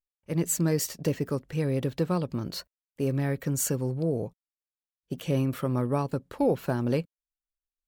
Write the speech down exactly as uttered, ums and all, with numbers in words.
in its most difficult period of development, the American Civil War. He came from a rather poor family,